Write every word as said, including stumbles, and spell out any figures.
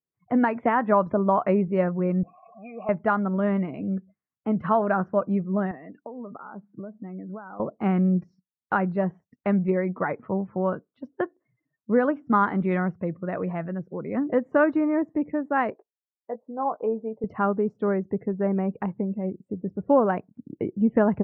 It makes our jobs a lot easier when you have done the learnings and told us what you've learned, all of us listening as well. And I just am very grateful for just the really smart and generous people that we have in this audience. It's so generous because, like, it's not easy to tell these stories because they make, I think I said this before, like, you feel like